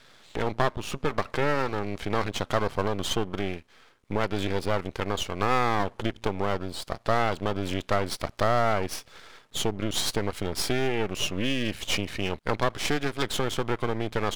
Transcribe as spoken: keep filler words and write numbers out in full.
É um papo super bacana, no final a gente acaba falando sobre moedas de reserva internacional, criptomoedas estatais, moedas digitais estatais, sobre o sistema financeiro, SWIFT, enfim. É um papo cheio de reflexões sobre a economia internacional.